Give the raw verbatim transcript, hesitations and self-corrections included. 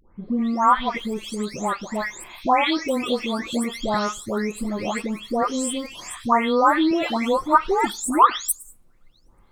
do not have pastries at the top. Everything is linked in the slides for you to make everything so easy. I love you, and we'll talk soon.